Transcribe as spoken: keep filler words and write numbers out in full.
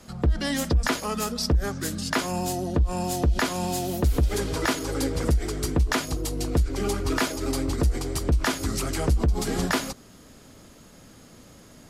Maybe you're just another stepping stone. Feels like I'm moving.